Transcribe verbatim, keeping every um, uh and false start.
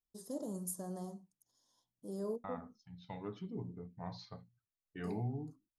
diferença, né? Eu, Ah, sem sombra de dúvida. Nossa, eu eu.